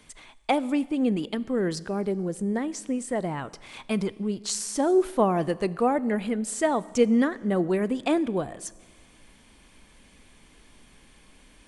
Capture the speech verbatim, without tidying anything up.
Everything in the emperor's garden was nicely set out, and it reached so far that the gardener himself did not know where the end was.